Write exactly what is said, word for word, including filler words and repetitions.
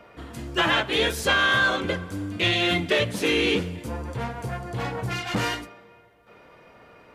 The happiest sound in Dixie.